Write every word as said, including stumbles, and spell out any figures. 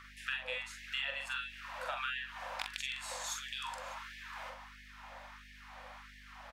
package, there is a command which is sudo